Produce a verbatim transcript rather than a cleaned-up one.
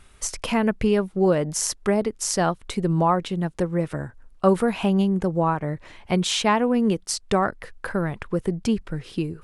vast canopy of wood spread itself to the margin of the river, overhanging the water and shadowing its dark current with a deeper hue.